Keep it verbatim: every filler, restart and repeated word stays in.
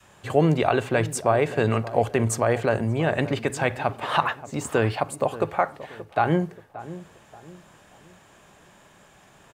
rum, die alle vielleicht zweifeln und auch dem Zweifler in mir endlich gezeigt habe, ha, siehst du, ich hab's doch gepackt, dann